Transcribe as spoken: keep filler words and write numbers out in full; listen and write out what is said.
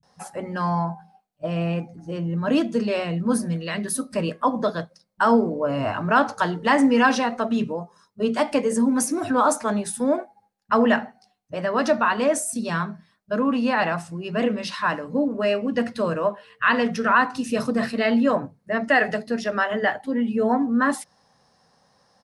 إنه المريض المزمن اللي عنده سكري أو ضغط أو أمراض قلب لازم يراجع طبيبه ويتأكد إذا هو مسموح له أصلا يصوم أو لا. فإذا وجب عليه الصيام ضروري يعرف ويبرمج حاله هو ودكتوره على الجرعات كيف ياخدها خلال اليوم. زي ما بتعرف دكتور جمال هلا طول اليوم ما في